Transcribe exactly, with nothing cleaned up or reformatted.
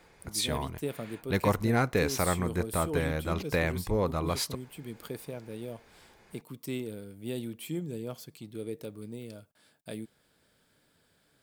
azione. Le coordinate saranno dettate dal tempo, dalla storia. YouTube et préfèrent d'ailleurs écouter euh, via YouTube, d'ailleurs ceux qui doivent être abonnés à, à YouTube.